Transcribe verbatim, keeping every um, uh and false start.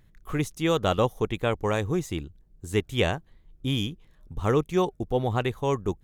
খ্ৰীষ্টীয় দ্বাদশ শতিকাৰ পৰাই হৈছিল, যেতিয়া ই ভাৰতীয় উপমহাদেশৰ দক্ষিণ